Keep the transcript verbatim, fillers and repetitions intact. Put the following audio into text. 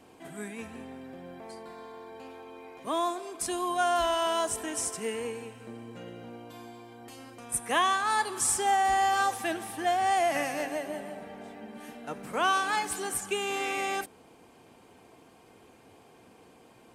brings unto us this day. It's God himself in flesh, a priceless gift.